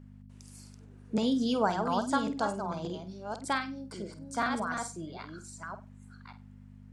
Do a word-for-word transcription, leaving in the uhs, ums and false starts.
你以為我針對你爭權爭話事呀？